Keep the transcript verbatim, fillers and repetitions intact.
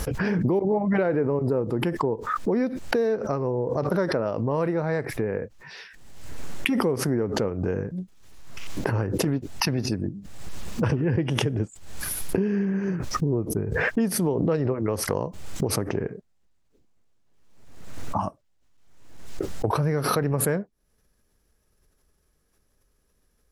ごごうぐらいで飲んじゃうと結構お湯ってあの温かいから回りが早くて結構すぐ酔っちゃうんで、はい、ちびちびちび危険です。そうですね。いつも何飲みますか？お酒。あ、お金がかかりません？